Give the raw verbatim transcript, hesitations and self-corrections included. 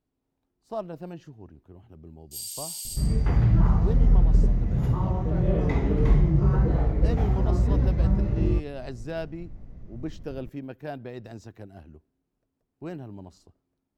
صار لنا ثمان شهور يمكن واحنا بالموضوع، صح؟ وين المنصة تبعت وين المنصة تبعت اللي عزابي وبيشتغل في مكان بعيد عن سكن أهله؟ وين هالمنصة؟